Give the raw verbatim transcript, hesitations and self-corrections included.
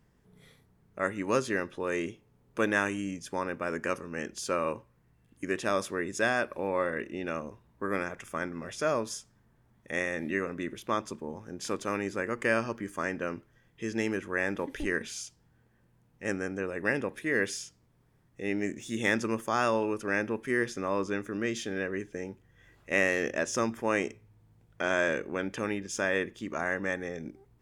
or he was your employee, but now he's wanted by the government. So either tell us where he's at, or, you know, we're going to have to find him ourselves, and you're going to be responsible. And so Tony's like, okay, I'll help you find him. His name is Randall Pierce. And then they're like, Randall Pierce? And he hands him a file with Randall Pierce and all his information and everything. And at some point, uh, when Tony decided to keep Iron Man in